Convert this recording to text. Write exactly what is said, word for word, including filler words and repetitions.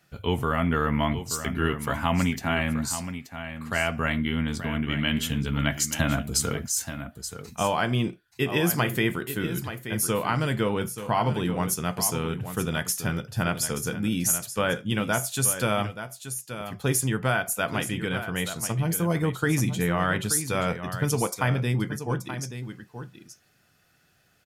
over under amongst over the group under for how many times for how many times Crab Rangoon is going to be mentioned in the next ten episodes. ten episodes. Oh, I mean, it oh, is I my mean, favorite food. It is my favorite and so food. I'm going to go with so probably go once with an episode for the next ten, ten episodes at least. But, you know, that's just, uh, you know, that's just uh, if you're placing your bets, that might be good information. Sometimes, though, I go crazy, J R. I just, uh, it depends on what time of day we record these.